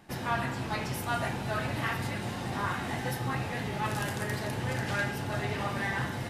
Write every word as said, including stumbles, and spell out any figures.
Product, you might just love it. You don't even have to. Uh, at this point, you're going to do automatic winners anyway, regardless of whether you love it or not.